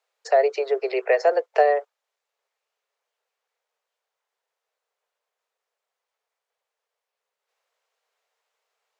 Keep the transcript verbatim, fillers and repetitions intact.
सारी चीज़ों के लिए पैसा लगता है।